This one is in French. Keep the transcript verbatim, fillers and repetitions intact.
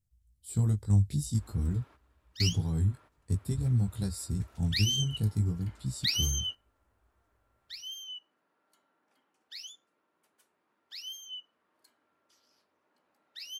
Sur le plan piscicole, le Breuil est également classé en deuxième catégorie piscicole.